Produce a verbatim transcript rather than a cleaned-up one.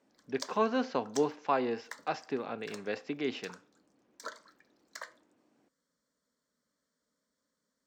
The causes of both fires are still under investigation.